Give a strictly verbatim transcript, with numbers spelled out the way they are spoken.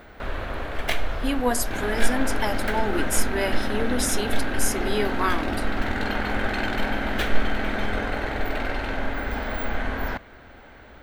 He was present at Mollwitz, where he received a severe wound.